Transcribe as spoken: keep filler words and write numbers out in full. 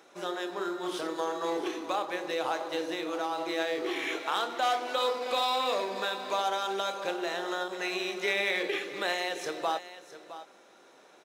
मुसलमानों बाबे दे हज जेवर आ गया है आंदा लोको मैं बारह लाख लेना नहीं जे मैं इस बात